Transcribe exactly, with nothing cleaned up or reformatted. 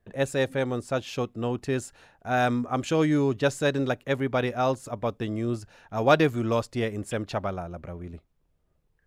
S A F M on such short notice. Um, I'm sure you just said, in like everybody else, about the news. Uh, what have you lost here in Sem Chabalala, Brawili?